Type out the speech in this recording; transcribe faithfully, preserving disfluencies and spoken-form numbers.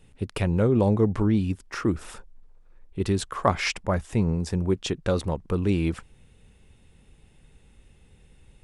It can no longer breathe truth. It is crushed by things in which it does not believe.